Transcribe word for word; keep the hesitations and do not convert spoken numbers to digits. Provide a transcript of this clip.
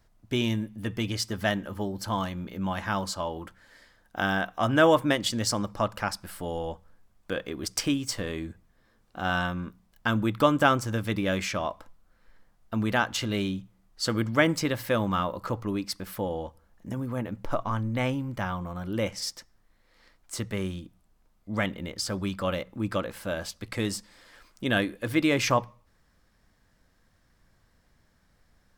being the biggest event of all time in my household. Uh, I know I've mentioned this on the podcast before, but it was T two, um, and we'd gone down to the video shop, and we'd actually, so we'd rented a film out a couple of weeks before, and then we went and put our name down on a list to be renting it, so we got it, we got it first, because, you know, a video shop,